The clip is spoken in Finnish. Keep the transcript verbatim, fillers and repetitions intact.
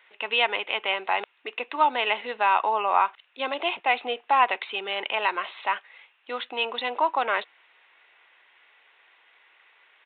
mitkä vie meitä eteenpäin, mitkä tuo meille hyvää oloa. Ja me tehtäisiin niitä päätöksiä meidän elämässä just niin kuin sen kokonaisuuden